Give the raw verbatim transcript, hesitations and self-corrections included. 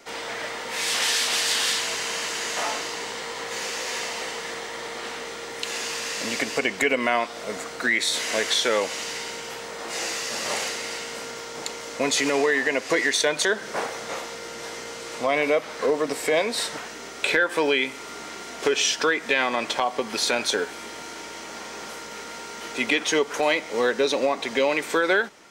And you can put a good amount of grease like so. Once you know where you're going to put your sensor, line it up over the fins. Carefully push straight down on top of the sensor. If you get to a point where it doesn't want to go any further,